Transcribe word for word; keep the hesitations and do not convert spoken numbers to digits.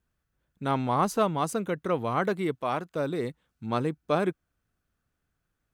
நான் மாசா மாசம் கட்டுற வாடகைய பார்த்தாலே மலைப்பா இருக்கு.